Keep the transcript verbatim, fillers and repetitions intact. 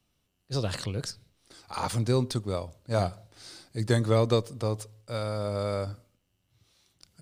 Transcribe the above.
Is dat eigenlijk gelukt? Ah, van deel natuurlijk wel, ja. Ik denk wel dat... dat uh,